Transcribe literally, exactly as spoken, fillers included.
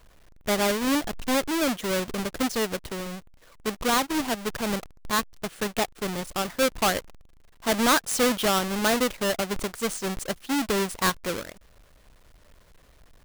that Irene apparently enjoyed in the conservatory would gladly have become an act of forgetfulness on her part, had not Sir John reminded her of its existence a few days afterward.